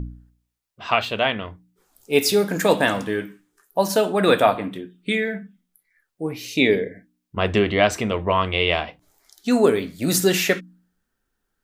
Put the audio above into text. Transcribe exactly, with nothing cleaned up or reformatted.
How should I know? It's your control panel, dude. Also, where do I talk into? Here or here? My dude, you're asking the wrong A I. You were a useless ship.